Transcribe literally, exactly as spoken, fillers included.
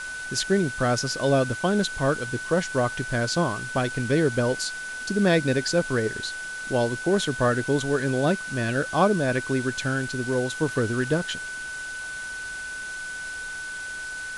The screening process allowed the finest part of the crushed rock to pass on, by conveyor belts, to the magnetic separators, while the coarser particles were in like manner automatically returned to the rolls for further reduction.